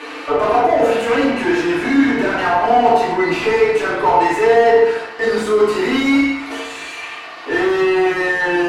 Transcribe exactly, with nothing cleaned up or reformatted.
Par rapport au featuring que j'ai vu dernièrement, Thibaut InShape, John Cordes, Enzo Thierry,